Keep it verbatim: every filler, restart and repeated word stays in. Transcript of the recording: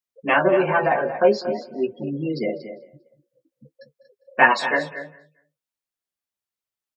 Now that we have that replacement, we can use it faster,